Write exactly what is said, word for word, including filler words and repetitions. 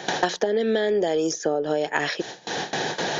رفتن من در این سالهای اخیر